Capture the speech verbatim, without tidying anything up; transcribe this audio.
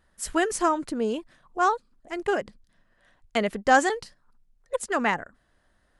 swims home to me, well and good. And if it doesn't, it's no matter.